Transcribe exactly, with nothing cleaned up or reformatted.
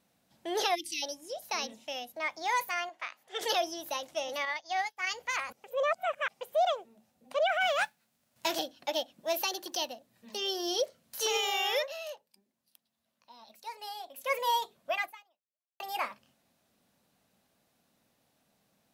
No, Johnny, you signed first. No, you signed first. No, you signed first. No, you signed first. Proceeding. Can you hurry up? Okay, okay, we'll sign it together. Three, two... Uh, excuse me, excuse me. We're not signing it either.